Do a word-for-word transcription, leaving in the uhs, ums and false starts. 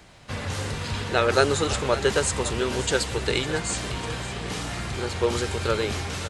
La verdad nosotros como atletas consumimos muchas proteínas, las podemos encontrar ahí.